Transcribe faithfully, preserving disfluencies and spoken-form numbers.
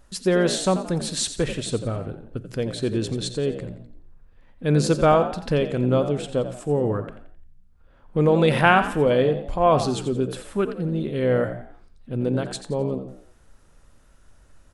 there is something suspicious about it, but thinks it is mistaken, and is about to take another step forward. When only halfway, it pauses with its foot in the air, and the next moment